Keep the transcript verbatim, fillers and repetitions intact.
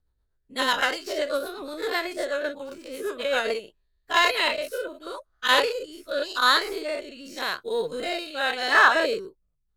నా పరీక్షల కోసం ముందుగానే చదవడం పూర్తి చేసి ఉండేవాడిని. కానీ ఆ టెక్స్ట్ బుక్ అడిగి తీసుకొని ఆన్సీగా తిరిగిన ఓ గురేడి వాడి వల్ల అవ్వలేదు.